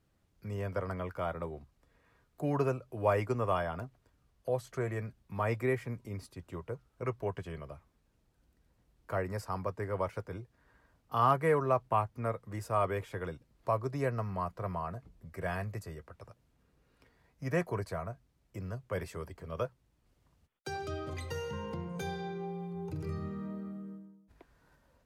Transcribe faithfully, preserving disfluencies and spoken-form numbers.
നിയന്ത്രണങ്ങൾ കാരണവും കൂടുതൽ വൈകുന്നതായാണ് ഓസ്ട്രേലിയൻ മൈഗ്രേഷൻ ഇൻസ്റ്റിറ്റ്യൂട്ട് റിപ്പോർട്ട് ചെയ്യുന്നത്. കഴിഞ്ഞ സാമ്പത്തിക വർഷത്തിൽ ആകെയുള്ള പാർട്ട്ണർ വിസ അപേക്ഷകളിൽ പകുതിയെണ്ണം മാത്രമാണ് ഗ്രാന്റ് ചെയ്യപ്പെട്ടത്. ഇതേക്കുറിച്ചാണ് ഇന്ന് പരിശോധിക്കുന്നത്.